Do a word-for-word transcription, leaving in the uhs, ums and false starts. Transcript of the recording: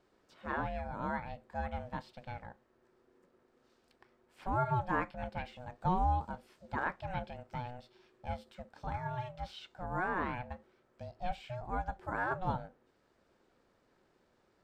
how you are a good investigator. Formal documentation. The goal of documenting things is to clearly describe the issue or the problem.